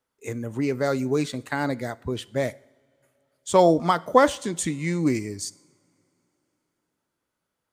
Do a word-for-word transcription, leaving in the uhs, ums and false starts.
and the reevaluation kind of got pushed back. So my question to you is,